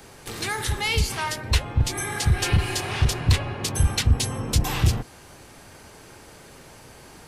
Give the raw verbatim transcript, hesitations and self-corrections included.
Burgemeester!